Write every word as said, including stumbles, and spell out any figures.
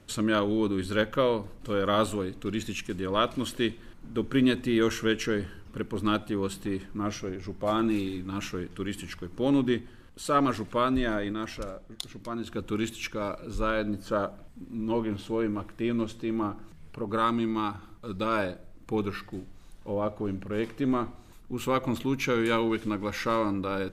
sam ja u uvodu izrekao, to je razvoj turističke djelatnosti, doprinijeti još većoj prepoznatljivosti našoj županiji i našoj turističkoj ponudi. Sama županija i naša županijska turistička zajednica mnogim svojim aktivnostima, programima daje podršku ovakvim projektima. U svakom slučaju ja uvijek naglašavam da je